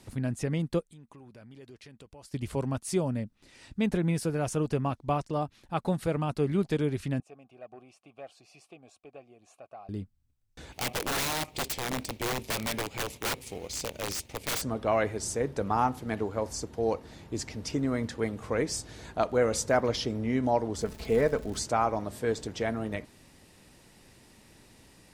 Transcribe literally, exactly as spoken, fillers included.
Il finanziamento includa milleduecento posti di formazione, mentre il ministro della Salute Mark Butler ha confermato gli ulteriori finanziamenti laboristi verso i sistemi ospedalieri statali. Uh, but we are determined to build the mental health workforce. As Professor McGorry has said, demand for mental health support is continuing to increase. Uh, we're establishing new models of care that will start on the first of January next.